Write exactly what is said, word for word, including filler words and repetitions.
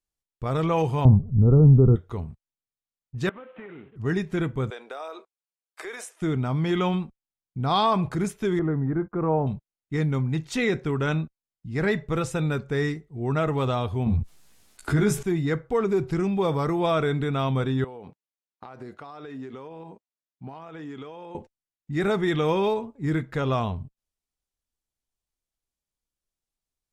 பரலோகம் நிறைந்திருக்கும். ஜெபத்தில் விழித்திருப்பதென்றால் கிறிஸ்து நம்மிலும் நாம் கிறிஸ்துவிலும் இருக்கிறோம் என்னும் நிச்சயத்துடன் இறை பிரசன்னத்தை உணர்வதாகும். கிறிஸ்து எப்பொழுது திரும்ப வருவார் என்று நாம் அறியோம். அது காலையிலோ மாலையிலோ இரவிலோ இருக்கலாம்.